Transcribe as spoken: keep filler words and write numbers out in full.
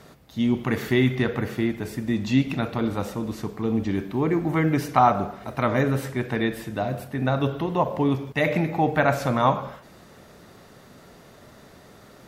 que o prefeito e a prefeita se dediquem na atualização do seu plano diretor, e o governo do estado, através da Secretaria de Cidades, tem dado todo o apoio técnico operacional